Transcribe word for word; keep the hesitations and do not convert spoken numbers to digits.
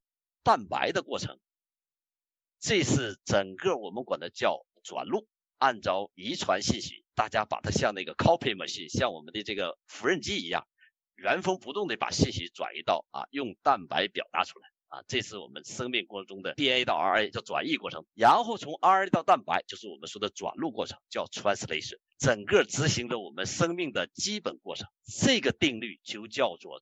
蛋白的过程。这是整个我们管它叫转录，按照遗传信息，大家把它像那个 copy machine， 像我们的这个缝纫机一样，原封不动的把信息转移到啊，用蛋白表达出来啊，这是我们生命过程中的 D N A 到 R N A 叫转译过程，然后从 R N A 到蛋白就是我们说的转录过程，叫 translation， 整个执行了我们生命的基本过程，这个定律就叫做